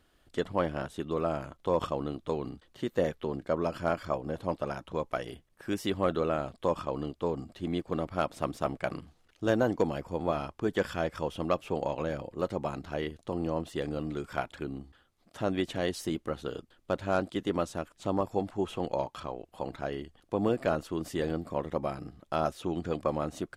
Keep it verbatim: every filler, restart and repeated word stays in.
เจ็ดร้อยห้าสิบดอลลาร์ต่อข้าวหนึ่งต้นที่แตกต่างกับราคาข้าวในท้องตลาดทั่วไปคือสี่ร้อยดอลลาร์ต่อข้าวหนึ่งต้นที่มีคุณภาพซ้ำๆกันและนั่นก็หมายความว่าเพื่อจะขายข้าวสำหรับส่งออกแล้วรัฐบาลไทยต้องยอมเสียเงินหรือขาดทุนท่านวิชัยศรีประเสริฐประธานกิตติมศักดิ์สมาคมผู้ส่งออกข้าวของไทยประเมินการสูญเสียเงินของรัฐบาลอาจสูงถึงประมาณสิบ